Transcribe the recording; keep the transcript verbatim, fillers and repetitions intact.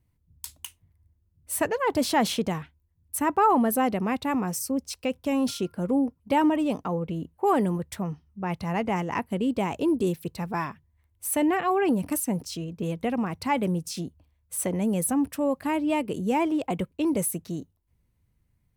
Sadara ta sha shida ta ba wa maza da mata masu cikakken shekaru damar yin aure kowane mutum ba tare da la'akari da inda ya fita ba, sannan auren ya kasance da yardar mata da miji, sannan ya zamto kariya ga iyali a duk inda suke.